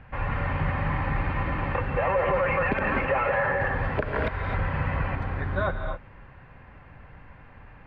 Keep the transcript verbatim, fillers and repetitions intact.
That looks pretty nasty down there. It does.